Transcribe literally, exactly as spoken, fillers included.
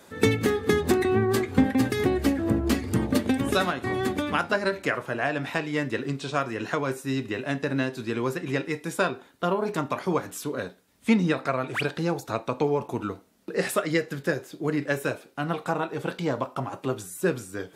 السلام عليكم. مع الظاهره اللي كيعرفها العالم حاليا ديال الانتشار ديال الحواسيب ديال الانترنت وديال وسائل ديال الاتصال، ضروري كنطرحوا واحد السؤال: فين هي القاره الافريقيه وسط هذا التطور كله؟ الاحصائيات تبتات وللاسف ان القاره الافريقيه باقا معطله بزاف بزاف.